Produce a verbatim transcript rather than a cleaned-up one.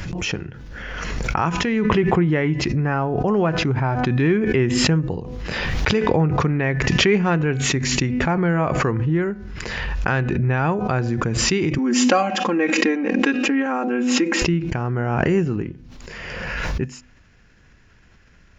option. After you click create, now all what you have to do is simple. Click on connect three hundred sixty camera from here, and now as you can see it will start connecting the three hundred sixty camera easily. It's